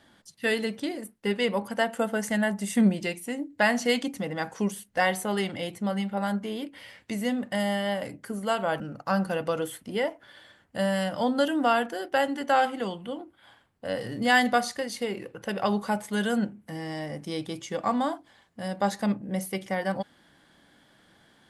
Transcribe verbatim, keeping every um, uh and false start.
Şöyle ki bebeğim, o kadar profesyonel düşünmeyeceksin. Ben şeye gitmedim ya, kurs, ders alayım, eğitim alayım falan değil. Bizim eee, kızlar vardı, Ankara Barosu diye. Eee, onların vardı. Ben de dahil oldum. Eee, yani başka şey, tabii avukatların eee, diye geçiyor ama eee, başka mesleklerden